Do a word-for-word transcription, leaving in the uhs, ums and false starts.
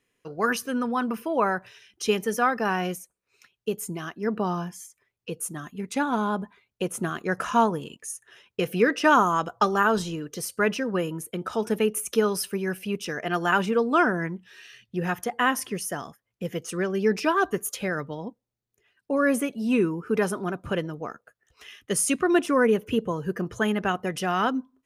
worse than the one before, chances are, guys, it's not your boss. It's not your job. It's not your colleagues. If your job allows you to spread your wings and cultivate skills for your future and allows you to learn, you have to ask yourself if it's really your job that's terrible, or is it you who doesn't want to put in the work? The supermajority of people who complain about their job